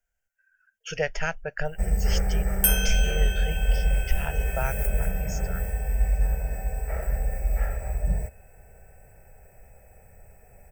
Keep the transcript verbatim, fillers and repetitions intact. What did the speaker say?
Zu der Tat bekannten sich die Tehriki-Taliban in Pakistan.